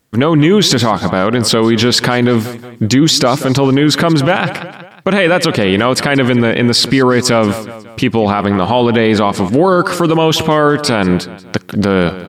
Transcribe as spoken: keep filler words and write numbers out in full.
no news to talk about, and so we just kind of do stuff until the news comes back. But hey, that's okay, you know, it's kind of in the in the spirit of people having the holidays off of work for the most part, and the, the